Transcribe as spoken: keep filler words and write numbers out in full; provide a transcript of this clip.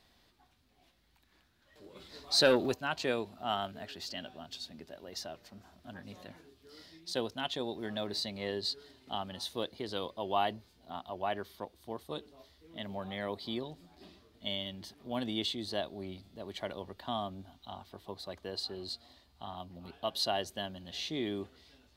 So with Nacho, um, actually stand up, Nacho, so I can get that lace out from underneath there. So with Nacho, what we were noticing is um, in his foot, he has a, a wide, uh, a wider forefoot and a more narrow heel. And one of the issues that we that we try to overcome uh, for folks like this is um, when we upsize them in the shoe,